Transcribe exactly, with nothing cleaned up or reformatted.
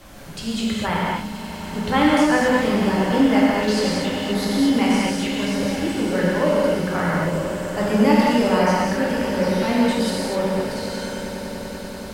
Strategic plan. The plan was underpinned by in-depth research whose key message was that people were loyal to the carnival, but did not realize the critical and financial support